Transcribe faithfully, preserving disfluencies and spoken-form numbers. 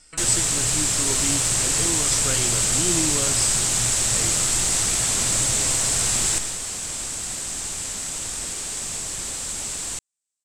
Legacy to the future will be an endless reign of meaningless chaos.